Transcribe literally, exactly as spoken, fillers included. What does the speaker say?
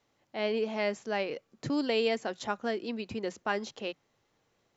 and it has like two layers of chocolate in between the sponge cake